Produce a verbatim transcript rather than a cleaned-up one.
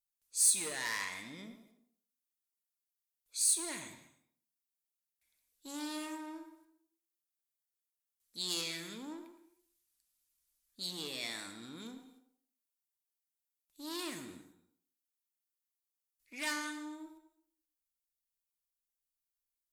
选炫应迎影应让